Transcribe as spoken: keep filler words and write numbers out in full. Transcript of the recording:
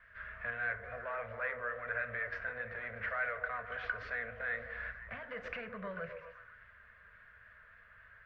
And a, a lot of labor would have had to be extended to even try to accomplish the same thing. And it's capable of